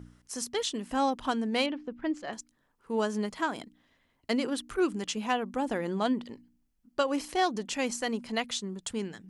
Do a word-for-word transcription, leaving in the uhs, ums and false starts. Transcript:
Suspicion fell upon the maid of the princess, who was an Italian, and it was proved that she had a brother in London. But we failed to trace any connection between them.